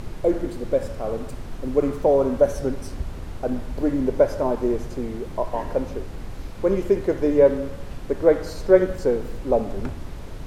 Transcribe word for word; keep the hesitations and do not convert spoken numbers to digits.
open to the best talent and winning foreign investment and bringing the best ideas to our, our country. When you think of the, um, the great strengths of London,